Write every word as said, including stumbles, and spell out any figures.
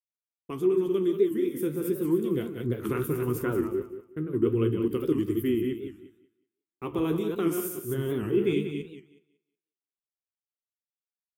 Langsung lu nonton di T V, sensasi serunya nggak nggak terasa sama sekali. Kan udah mulai diputar tuh di T V. Apalagi pas, nah ini